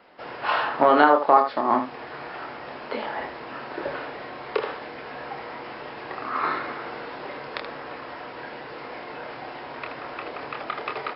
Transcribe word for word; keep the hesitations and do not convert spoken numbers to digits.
Well, now the clock's wrong. Damn it.